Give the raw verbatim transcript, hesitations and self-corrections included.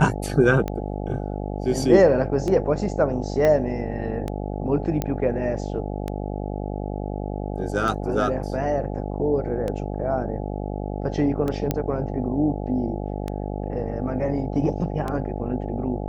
Esatto, esatto. Sì, è sì. vero, era così, e poi si stava insieme molto di più che adesso. Esatto, All'aria esatto. aperta, a correre, a giocare. Facevi conoscenza con altri gruppi, eh, magari litigavi anche con altri gruppi.